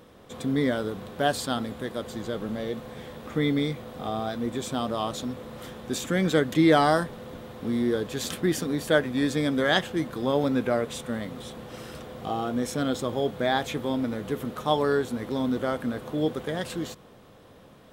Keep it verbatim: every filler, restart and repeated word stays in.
To me, are the best sounding pickups he's ever made. Creamy, uh, and they just sound awesome. The strings are D R. We uh, just recently started using them. They're actually glow-in-the-dark strings. Uh, and they sent us a whole batch of them, and they're different colors, and they glow in the dark, and they're cool, but they actually